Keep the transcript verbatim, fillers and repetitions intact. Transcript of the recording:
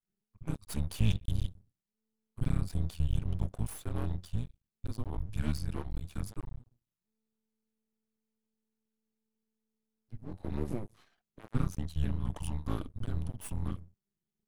Vedat'ınki iyi. Vedat'ınki yirmi dokuz, Senan'ınki ne zaman? bir Haziran mı iki Haziran mı? Bir bak ona da. Vedat'ınki yirmi dokuzunda benim de otuzumda